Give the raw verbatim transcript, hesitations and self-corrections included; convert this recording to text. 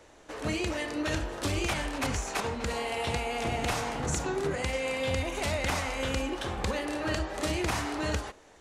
We win with we end this whole masquerade. When will we win with